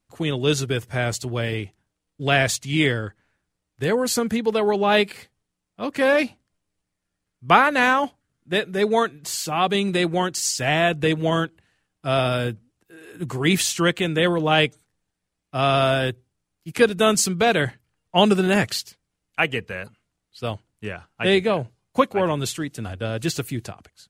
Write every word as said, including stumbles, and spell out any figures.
Queen Elizabeth passed away last year, there were some people that were like, okay, bye now. They, they weren't sobbing. They weren't sad. They weren't uh, grief-stricken. They were like, uh, you could have done some better. On to the next. I get that. So, yeah. I there you go. That. Quick word on the street tonight. Uh, just a few topics.